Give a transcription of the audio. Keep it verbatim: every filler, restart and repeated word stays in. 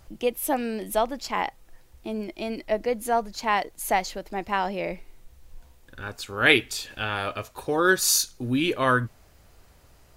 get some Zelda chat in in a good Zelda chat sesh with my pal here. That's right. Uh, of course, we are